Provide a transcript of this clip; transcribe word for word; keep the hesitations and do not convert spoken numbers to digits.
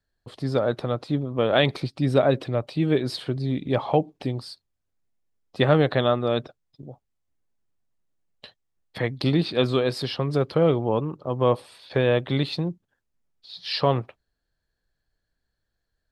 auf diese Alternative, weil eigentlich diese Alternative ist für die ihr Hauptdings. Die haben ja keine andere Alternative. Verglich, also es ist schon sehr teuer geworden, aber verglichen schon.